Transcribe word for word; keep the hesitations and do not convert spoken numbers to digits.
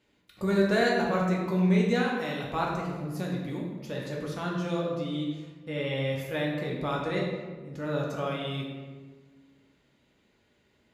Come detto te, la parte commedia è la parte che funziona di più, cioè c'è il personaggio di eh, Frank, il padre, interpretato da Troy